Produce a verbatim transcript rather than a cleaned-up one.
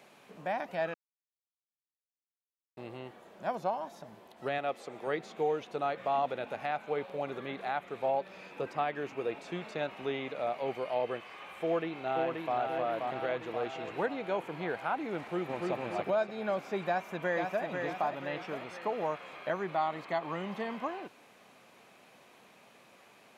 back at it. Mm-hmm. That was awesome. Ran up some great scores tonight, Bob, and at the halfway point of the meet after vault, the Tigers with a two-tenth lead uh, over Auburn, forty-nine five. Congratulations. Where do you go from here? How do you improve on something like that? Well, you know, see, that's the very that's thing. The very Just by the nature of the score, everybody's got room to improve.